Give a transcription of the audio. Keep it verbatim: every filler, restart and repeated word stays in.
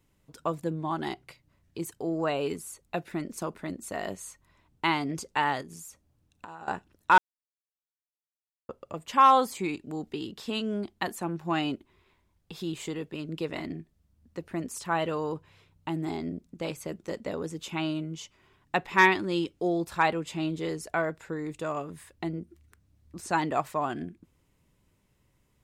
of the monarch is always a prince or princess, and as uh, of Charles, who will be king at some point, he should have been given the prince title, and then they said that there was a change. Apparently, all title changes are approved of and signed off on